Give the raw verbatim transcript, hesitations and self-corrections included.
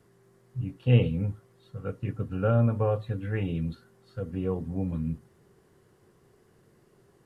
"You came so that you could learn about your dreams," said the old woman.